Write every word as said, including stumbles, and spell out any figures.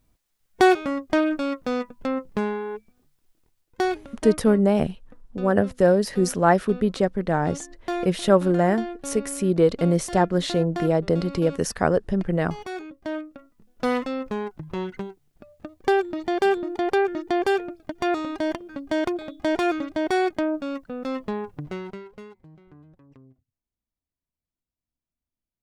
De Tournai, one of those whose life would be jeopardized if Chauvelin succeeded in establishing the identity of the Scarlet Pimpernel.